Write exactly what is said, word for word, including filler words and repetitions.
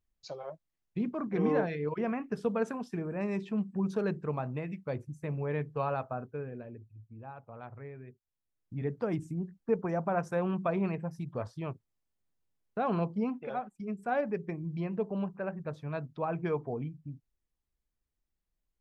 ¿sabes? Sí, porque mira, eh, obviamente eso parece como si le hubieran hecho un pulso electromagnético, ahí sí se muere toda la parte de la electricidad, todas las redes. Directo ahí sí te podía parecer un país en esa situación. Claro, no, quién, Ya. ca- quién sabe, dependiendo cómo está la situación actual geopolítica.